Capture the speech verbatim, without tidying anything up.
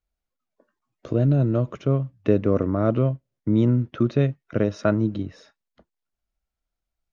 Plena nokto de dormado min tute resanigis.